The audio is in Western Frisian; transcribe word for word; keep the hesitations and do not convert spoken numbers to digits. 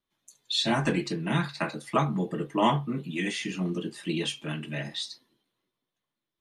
Saterdeitenacht hat it flak boppe de planten justjes ûnder it friespunt west.